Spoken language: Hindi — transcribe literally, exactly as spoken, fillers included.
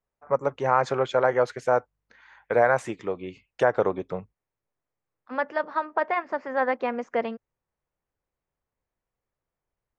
मतलब कि हाँ चलो चला गया, उसके साथ रहना सीख लोगी, क्या करोगी तुम? मतलब हम पता है हम सबसे ज़्यादा क्या मिस करेंगे?